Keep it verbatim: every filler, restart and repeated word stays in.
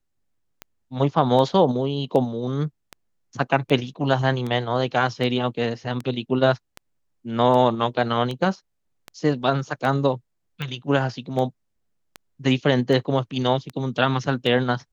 muy famoso, muy común sacar películas de anime, ¿no? De cada serie, aunque sean películas no, no canónicas, se van sacando películas así como de diferentes, como spin-offs y como tramas alternas.